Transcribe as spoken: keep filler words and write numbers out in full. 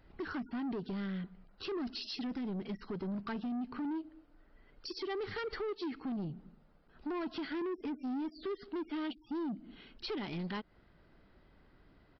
میخواستم بگم که ما چیچی رو داریم از خودمون قایم میکنیم، چیچی رو میخوام توجیه کنیم. ما که هنوز از یه سوسک میترسیم، چرا اینقدر